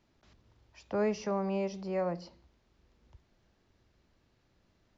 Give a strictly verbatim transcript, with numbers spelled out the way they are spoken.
что еще умеешь делать